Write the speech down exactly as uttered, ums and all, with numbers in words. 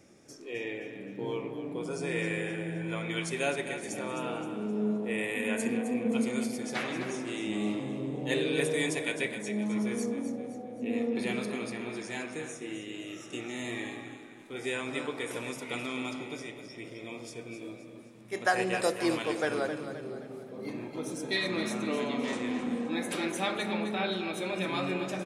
eh, por cosas de la universidad, de que él estaba eh, haciendo, haciendo sus exámenes, y él estudió en Zacatecas, entonces eh, pues ya nos conocíamos desde antes y tiene pues ya un tiempo que estamos tocando más juntos y pues dijimos vamos a hacer un... ¿Qué tanto tiempo, perdón? Pues es que nuestro, nuestro ensamble como tal nos hemos llamado de muchas